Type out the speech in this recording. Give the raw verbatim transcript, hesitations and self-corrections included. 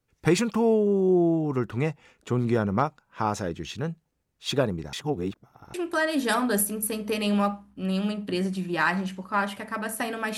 패션토를 통해 존귀한 음악 하사해 주시는 시간입니다. 시곡 A. Planejando assim, sem ter nenhuma, nenhuma empresa de viagens, porque eu acho que acaba saindo mais